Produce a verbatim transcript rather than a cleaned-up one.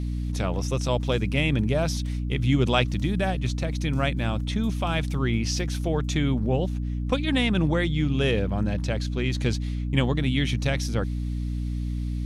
Tell us. Let's all play the game and guess. If you would like to do that, just text in right now, two five three, six four two, WOLF. Put your name and where you live on that text, please, because, you know, we're going to use your text as our